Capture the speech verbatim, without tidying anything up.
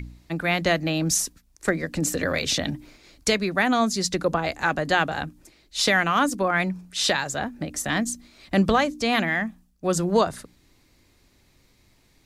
and granddad names for your consideration. Debbie Reynolds used to go by Abba Dabba. Sharon Osbourne, Shazza, makes sense. And Blythe Danner was Woof.